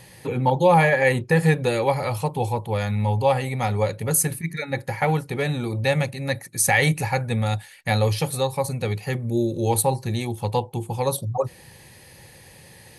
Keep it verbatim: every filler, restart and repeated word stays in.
الموضوع هي- هيتاخد واح- خطوة خطوة، يعني الموضوع هيجي مع الوقت، بس الفكرة انك تحاول تبان اللي قدامك انك سعيت لحد ما، يعني لو الشخص ده خلاص انت بتحبه ووصلت ليه وخطبته فخلاص.